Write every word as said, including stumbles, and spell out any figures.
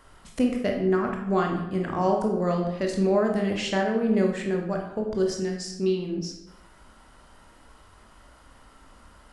Think that not one in all the world has more than a shadowy notion of what hopelessness means.